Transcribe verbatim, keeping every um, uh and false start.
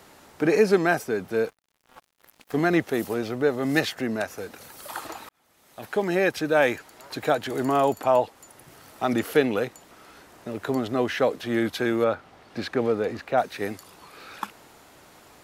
But it is a method that, for many people, is a bit of a mystery method. I've come here today to catch up with my old pal, Andy Finley. It'll come as no shock to you to uh, discover that he's catching.